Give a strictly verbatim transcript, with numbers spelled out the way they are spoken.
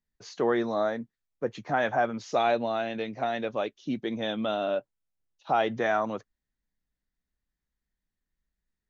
storyline, but you kind of have him sidelined and kind of like keeping him uh, tied down with